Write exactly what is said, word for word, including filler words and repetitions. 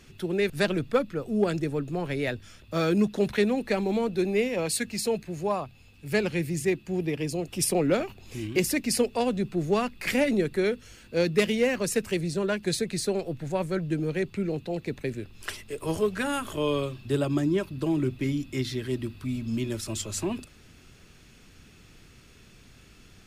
tourner vers le peuple ou un développement réel. Euh, nous comprenons qu'à un moment donné, euh, ceux qui sont au pouvoir veulent réviser pour des raisons qui sont leurs, mmh. et ceux qui sont hors du pouvoir craignent que euh, derrière cette révision-là, que ceux qui sont au pouvoir veulent demeurer plus longtemps que prévu. Et au regard euh, de la manière dont le pays est géré depuis mille neuf cent soixante,